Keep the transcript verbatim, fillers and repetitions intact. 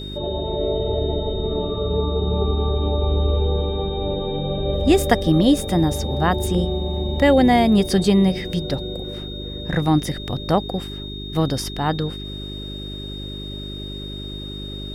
Jest takie miejsce na Słowacji pełne niecodziennych widoków, rwących potoków, wodospadów,